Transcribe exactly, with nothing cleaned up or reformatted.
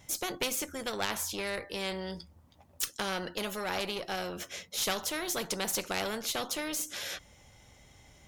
Spent basically the last year in um, in a variety of shelters, like domestic violence shelters.